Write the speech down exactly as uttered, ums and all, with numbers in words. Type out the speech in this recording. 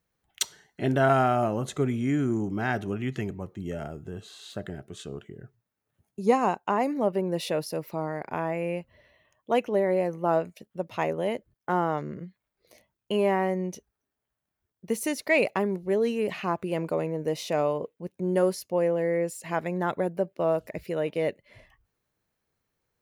And uh let's go to you, Mads. What do you think about the uh this second episode here? Yeah, I'm loving the show so far. I like Larry, I loved the pilot. Um and this is great. I'm really happy I'm going into this show with no spoilers, having not read the book. I feel like it